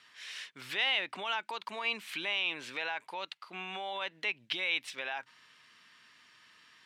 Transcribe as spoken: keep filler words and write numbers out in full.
וכמו להקות כמו In Flames ולהקות כמו The Gates ולהקות